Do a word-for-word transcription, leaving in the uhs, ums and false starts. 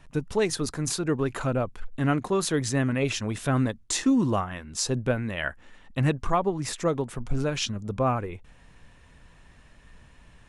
The place was considerably cut up, and on closer examination we found that two lions had been there, and had probably struggled for possession of the body.